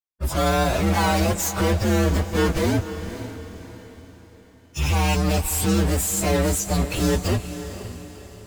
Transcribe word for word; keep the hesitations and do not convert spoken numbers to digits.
Let's go to the building. And let's see the service computer.